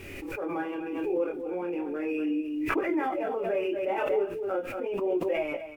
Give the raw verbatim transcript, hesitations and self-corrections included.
from Miami, Florida, born and raised. Could not elevate, that was a single that